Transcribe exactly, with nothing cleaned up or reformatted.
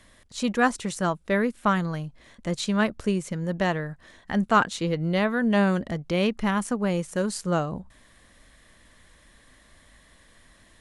She dressed herself very finely, that she might please him the better, and thought she had never known a day pass away so slow.